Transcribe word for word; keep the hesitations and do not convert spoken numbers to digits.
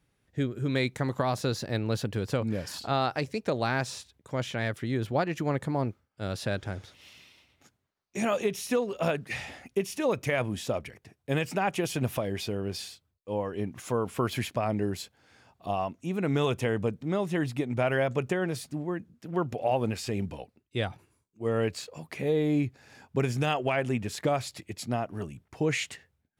who who may come across us and listen to it. So yes. uh, I think the last question I have for you is, why did you want to come on uh, Sad Times? You know, it's still uh, it's still a taboo subject, and it's not just in the fire service or in for first responders, um, even the military. But the military is getting better at. But they're in a, we're we're all in the same boat. Yeah, where it's okay, but it's not widely discussed. It's not really pushed.